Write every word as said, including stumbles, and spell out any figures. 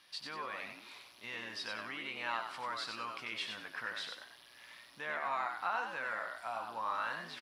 doing is uh, reading out for us the location of the cursor. There are other uh, ones